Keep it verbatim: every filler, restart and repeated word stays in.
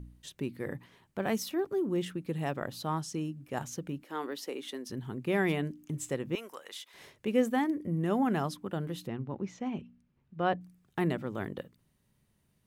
speaker, but I certainly wish we could have our saucy, gossipy conversations in Hungarian instead of English, because then no one else would understand what we say. But I never learned it.